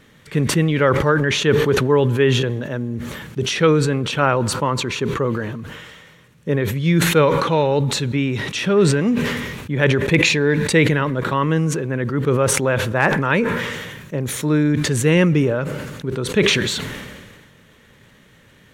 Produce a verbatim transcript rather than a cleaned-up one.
continued our partnership with World Vision and the Chosen Child Sponsorship Program. And if you felt called to be chosen, you had your picture taken out in the Commons, and then a group of us left that night and flew to Zambia with those pictures.